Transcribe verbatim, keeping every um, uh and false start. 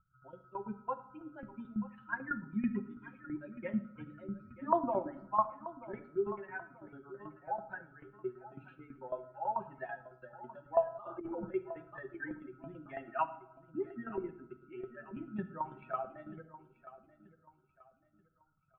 So with what seems like the entire music industry against him and still no response, Drake's really going to have to deliver an all-time great hit to shave off all of his adversaries. And while some people may think that Drake is being ganged up, this really isn't the case. He's been throwing shots and he's throwing shots and he's throwing shots and he's throwing shots.